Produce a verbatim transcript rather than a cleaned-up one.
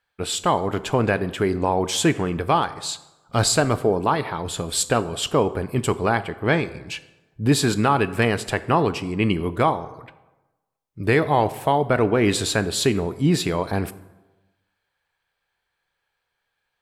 The star turned that into a large signaling device, a semaphore lighthouse of stellar scope and intergalactic range. This is not advanced technology in any regard. There are far better ways to send a signal easier and